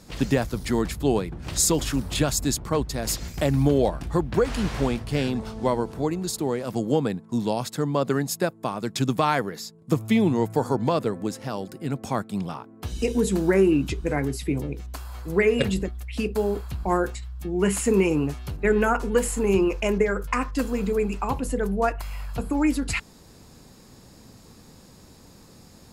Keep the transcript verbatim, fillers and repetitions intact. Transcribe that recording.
the death of George Floyd, social justice protests, and more. Her breaking point came while reporting the story of a woman who lost her mother and stepfather to the virus. The funeral for her mother was held in a parking lot. It was rage that I was feeling. Rage that people aren't listening. They're not listening, and they're actively doing the opposite of what authorities are telling